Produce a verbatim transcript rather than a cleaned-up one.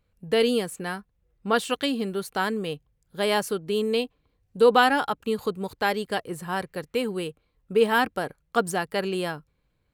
دریں اثنا، مشرقی ہندوستان میں غیاث الدین نے دوبارہ اپنی خود مختاری کا اظہار کرتے ہوئے بہار پر قبضہ کر لیا۔